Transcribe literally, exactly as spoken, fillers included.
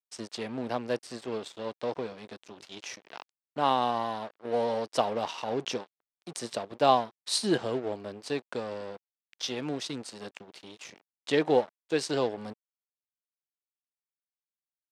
子节目他们在制作的时候都会有一个主题曲啦。那我找了好久，一直找不到适合我们这个节目性质的主题曲，结果最适合我们